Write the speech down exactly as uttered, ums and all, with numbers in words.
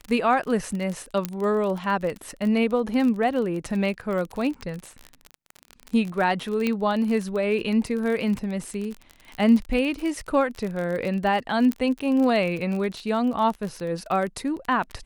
The artlessness of rural habits enabled him readily to make her acquaintance. He gradually won his way into her intimacy, and paid his court to her in that unthinking way in which young officers are too apt